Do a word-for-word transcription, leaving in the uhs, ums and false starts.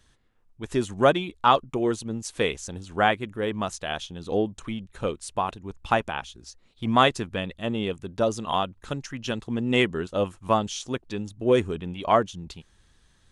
With his ruddy outdoorsman's face and his ragged gray mustache and his old tweed coat spotted with pipe ashes, he might have been any of the dozen-odd country gentleman neighbors of von Schlichten's boyhood in the Argentine.